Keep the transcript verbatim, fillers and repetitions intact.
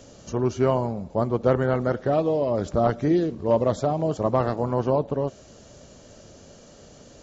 Solución, cuando termine el mercado, está aquí, lo abrazamos, trabaja con nosotros.